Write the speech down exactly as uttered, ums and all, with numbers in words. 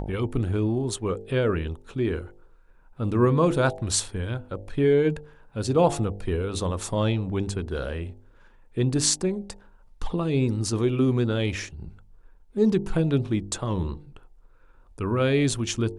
The open hills were airy and clear, and the remote atmosphere appeared, as it often appears on a fine winter day, in distinct planes of illumination, independently toned. The rays which lit